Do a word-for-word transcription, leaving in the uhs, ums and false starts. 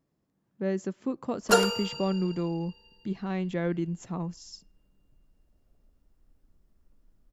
there is a food court selling Fishball Noodle behind Geraldine's house